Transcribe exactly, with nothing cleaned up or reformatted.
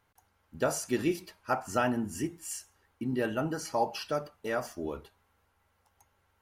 Das Gericht hat seinen Sitz in der Landeshauptstadt Erfurt.